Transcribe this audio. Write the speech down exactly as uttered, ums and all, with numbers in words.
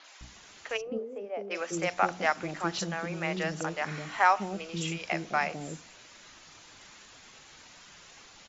claiming say that they will step up their precautionary measures on their health ministry advice.